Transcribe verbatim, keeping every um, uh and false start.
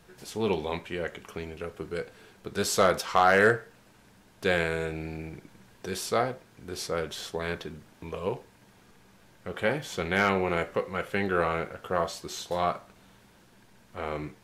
It's a little lumpy. I could clean it up a bit. But this side's higher than this side. This side's slanted low. Okay, so now when I put my finger on it across the slot, um,